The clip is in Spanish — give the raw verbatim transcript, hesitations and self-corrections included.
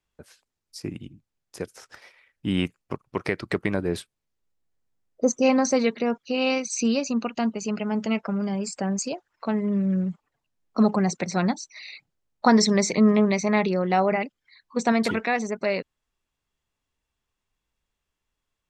Sí, cierto. ¿Y por, por qué? ¿Tú qué opinas de eso? Es que no sé, yo creo que sí es importante siempre mantener como una distancia con, como con las personas cuando es un, es- en un escenario laboral, justamente Sí. porque a veces se puede